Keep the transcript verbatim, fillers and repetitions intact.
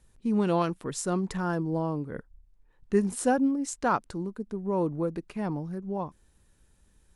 He went on for some time longer, then suddenly stopped to look at the road where the camel had walked.